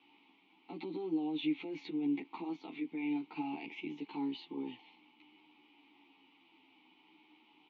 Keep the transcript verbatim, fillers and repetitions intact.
A total loss refers to when the cost of repairing a car exceeds the car's worth.